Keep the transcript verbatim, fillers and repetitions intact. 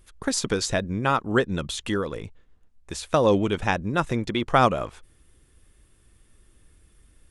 Chrysippus had not written obscurely. This fellow would have had nothing to be proud of.